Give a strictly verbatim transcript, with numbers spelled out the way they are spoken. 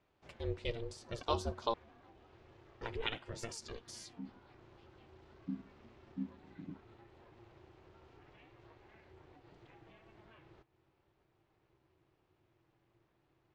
impedance is also called magnetic resistance.